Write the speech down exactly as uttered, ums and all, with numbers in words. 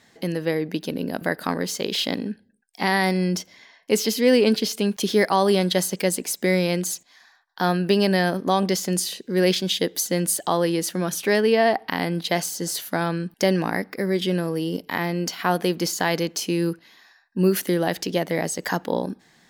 in the very beginning of our conversation. And it's just really interesting to hear Ollie and Jessica's experience um, being in a long-distance relationship, since Ollie is from Australia and Jess is from Denmark originally, and how they've decided to move through life together as a couple.